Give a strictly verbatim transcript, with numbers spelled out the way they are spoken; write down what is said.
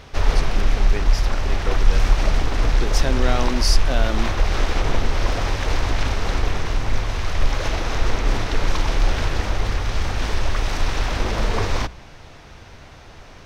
I'm convinced I'm going to go with the, the ten rounds. Um,